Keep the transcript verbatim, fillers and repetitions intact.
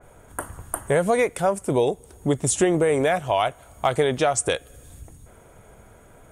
Now if I get comfortable with the string being that height, I can adjust it.